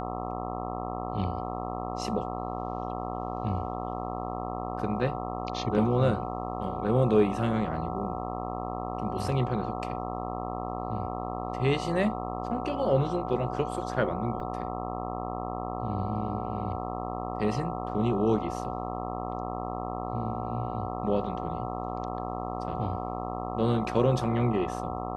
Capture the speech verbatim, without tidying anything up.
음. 십억. 음. 근데 십억. 외모는 어, 외모는 너의 이상형이 아니고 좀 못생긴 편에 속해. 음. 대신에 성격은 어느 정도랑 그럭저럭 잘 맞는 것 같아. 음. 대신 돈이 오억이 있어. 음. 모아둔 돈이. 자, 어. 너는 결혼 적령기에 있어.